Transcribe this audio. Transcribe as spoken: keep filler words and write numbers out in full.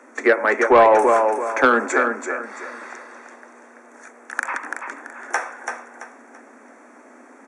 to get my twelve, twelve turns, turns in. in.